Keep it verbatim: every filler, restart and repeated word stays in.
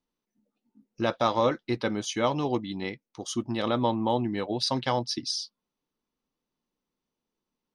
La parole est à Monsieur Arnaud Robinet, pour soutenir l'amendement numéro cent quarante-six.